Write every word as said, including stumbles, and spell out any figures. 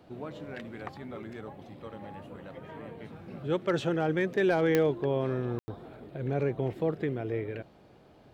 ¿Uruguayo la liberación del líder opositor en Venezuela, presidente? Yo personalmente la veo con... me reconforta y me alegra.